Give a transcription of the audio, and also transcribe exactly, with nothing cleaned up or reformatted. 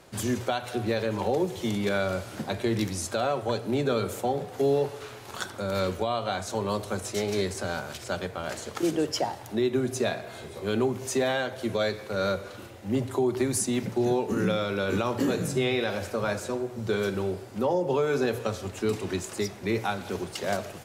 du parc Rivière-Émeraude qui euh, accueille des visiteurs vont être mis dans un fonds pour euh, voir à son entretien et sa, sa réparation. Les deux tiers. Les deux tiers. Il y a un autre tiers qui va être euh, mis de côté aussi pour l'entretien le, le, et la restauration de nos nombreuses infrastructures touristiques, les haltes routières, tout